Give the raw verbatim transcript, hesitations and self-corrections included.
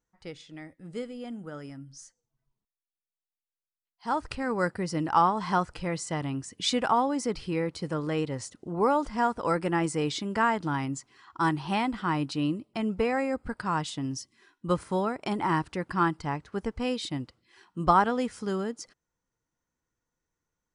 Practitioner Vivian Williams. Healthcare workers in all healthcare settings should always adhere to the latest World Health Organization guidelines on hand hygiene and barrier precautions before and after contact with a patient, bodily fluids,